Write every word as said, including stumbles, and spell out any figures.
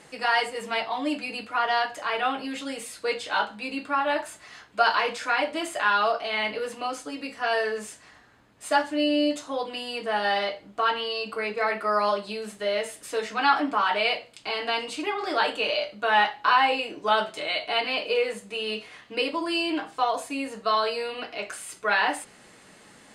You guys, is my only beauty product. I don't usually switch up beauty products, but I tried this out and it was mostly because Stephanie told me that Bunny Graveyard Girl used this, so she went out and bought it, and then she didn't really like it, but I loved it. And it is the Maybelline Falsies Volume Express.